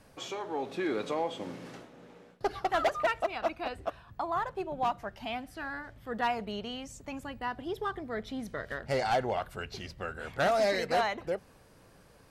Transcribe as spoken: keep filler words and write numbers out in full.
Several too. That's awesome. Now this cracks me up because a lot of people walk for cancer, for diabetes, things like that, but he's walking for a cheeseburger. Hey, I'd walk for a cheeseburger. Apparently, I, they're, they're